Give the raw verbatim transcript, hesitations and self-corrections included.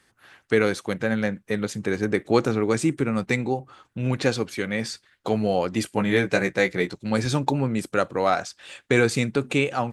pero descuentan en, la- en los intereses de cuotas o algo así, pero no tengo muchas opciones como disponibles de tarjeta de crédito. Como esas son como mis preaprobadas, pero siento que aun